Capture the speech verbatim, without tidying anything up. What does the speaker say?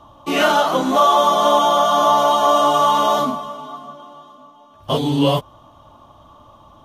Ya Allah, Allah.